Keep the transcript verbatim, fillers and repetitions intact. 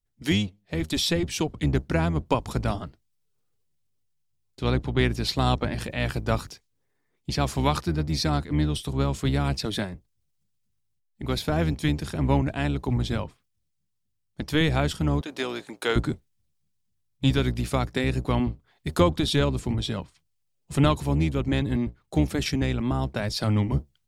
Wie heeft de zeepsop in de pruimenpap gedaan? Terwijl ik probeerde te slapen en geërgerd dacht, je zou verwachten dat die zaak inmiddels toch wel verjaard zou zijn. Ik was vijfentwintig en woonde eindelijk op mezelf. Met twee huisgenoten deelde ik een keuken. Niet dat ik die vaak tegenkwam, ik kookte zelden voor mezelf. Of in elk geval niet wat men een conventionele maaltijd zou noemen,